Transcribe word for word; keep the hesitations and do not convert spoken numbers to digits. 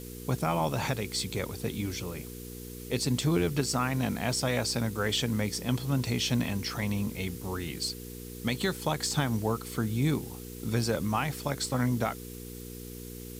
without all the headaches you get with it usually. Its intuitive design and S I S integration makes implementation and training a breeze. Make your flex time work for you. Visit my flex learning dot com.